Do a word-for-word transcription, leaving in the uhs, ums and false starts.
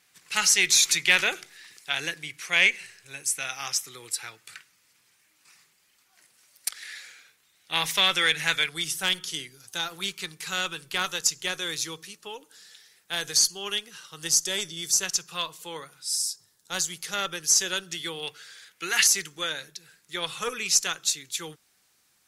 passage together. Uh, let me pray. Let's uh, ask the Lord's help. Our Father in heaven, we thank you that we can come and gather together as your people uh, this morning on this day that you've set apart for us. As we come and sit under your blessed word, your holy statutes, your